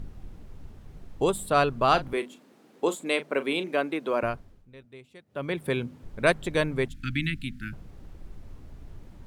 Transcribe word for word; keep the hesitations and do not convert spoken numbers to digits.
ਉਸ ਸਾਲ ਬਾਅਦ ਵਿੱਚ, ਉਸ ਨੇ ਪ੍ਰਵੀਨ ਗਾਂਧੀ ਦੁਆਰਾ ਨਿਰਦੇਸ਼ਿਤ ਤਮਿਲ ਫ਼ਿਲਮ 'ਰਤਚਗਨ' ਵਿੱਚ ਅਭਿਨੈ ਕੀਤਾ।